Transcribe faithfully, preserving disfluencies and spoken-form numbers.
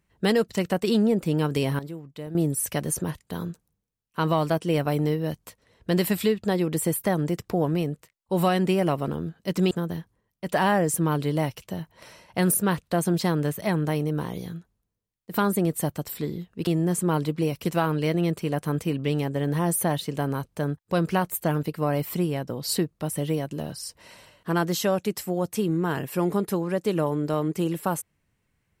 men upptäckte att ingenting av det han gjorde minskade smärtan. Han valde att leva i nuet, men det förflutna gjorde sig ständigt påmint och var en del av honom, ett minnade, ett ärr som aldrig läkte, en smärta som kändes ända in i märgen. Det fanns inget sätt att fly, vilket inne som aldrig blekit var anledningen till att han tillbringade den här särskilda natten på en plats där han fick vara i fred och supa sig redlös. Han hade kört i två timmar från kontoret i London till fast